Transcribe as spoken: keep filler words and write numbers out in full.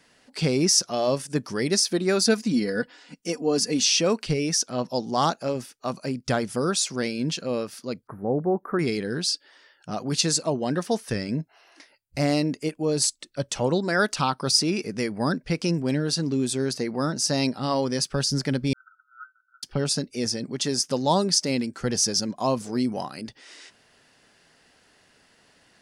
Case of the greatest videos of the year. It was a showcase of a lot of, of a diverse range of like global creators, uh, which is a wonderful thing. And it was a total meritocracy. They weren't picking winners and losers. They weren't saying, oh, this person's going to be, this person isn't, which is the long-standing criticism of Rewind.